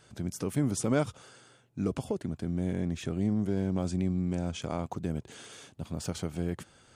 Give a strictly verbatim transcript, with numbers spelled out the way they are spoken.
אתם מצטרפים ושמח לא פחות אם אתם נשארים ומאזינים מהשעה הקודמת. אנחנו נעשה עכשיו